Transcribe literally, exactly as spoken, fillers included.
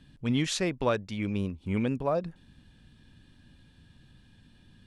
When you say blood, do you mean human blood?